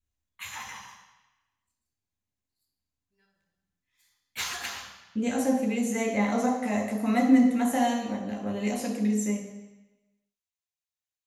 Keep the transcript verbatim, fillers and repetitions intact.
ليه أصلًا كبير إزاي؟ يعني قصدك ك كcommitment مثلًا والّا والّا ليه أصلًا كبير إزاي؟